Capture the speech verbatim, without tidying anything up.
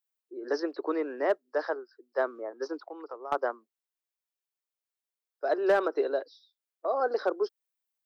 لازم تكون الناب دخل في الدم، يعني لازم تكون مطلعه دم. فقال لي لا ما تقلقش. اه قال لي خربوش